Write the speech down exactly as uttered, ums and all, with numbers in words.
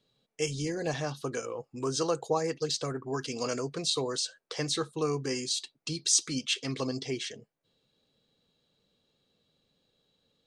A year and a half ago, Mozilla quietly started working on an open-source, TensorFlow-based deep speech implementation.